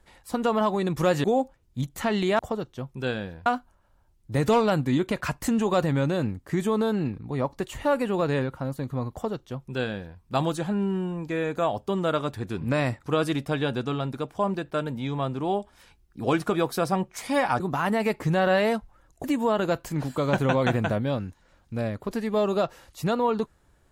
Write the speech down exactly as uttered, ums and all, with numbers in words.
선점을 하고 있는 브라질고 이탈리아 커졌죠. 네. 네덜란드 이렇게 같은 조가 되면은 그 조는 뭐 역대 최악의 조가 될 가능성이 그만큼 커졌죠. 네. 나머지 한 개가 어떤 나라가 되든 네. 브라질, 이탈리아, 네덜란드가 포함됐다는 이유만으로 월드컵 역사상 최악. 그리고 만약에 그 나라에 코트디부아르 같은 국가가 들어가게 된다면 네, 코트디부아르가 지난 월드